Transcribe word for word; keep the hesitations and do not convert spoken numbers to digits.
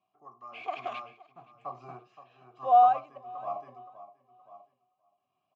acordar e fazer. Pode.